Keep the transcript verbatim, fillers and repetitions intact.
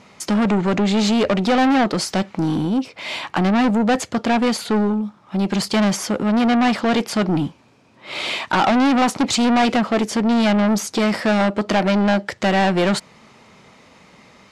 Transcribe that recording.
Z toho důvodu, že žijí odděleně od ostatních a nemají vůbec potravě sůl. Oni prostě neso, oni nemají chlorid sodný. A oni vlastně přijímají ten chlorid sodný jenom z těch potravin, které vyrostou.